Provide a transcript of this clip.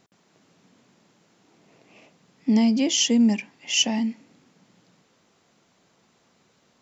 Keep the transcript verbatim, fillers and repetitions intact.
найди шиммер и шайн